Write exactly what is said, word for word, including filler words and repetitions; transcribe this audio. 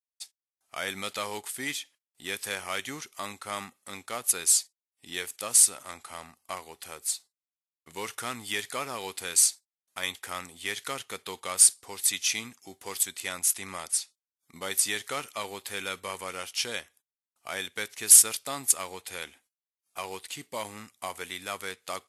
Այլ մտահոգվիր, եթե հարյուր անգամ ընկած ես և տասը անգամ աղոթած։ Որքան երկար աղոթես, այնքան երկար կտոկաս փորձիչին ու փորձությանց դիմաց, բայց երկար աղոթելը բավարար չէ, այլ պետք է սրտանց աղոթել։ Աղոթքի պահուն ավելի լավ է տաք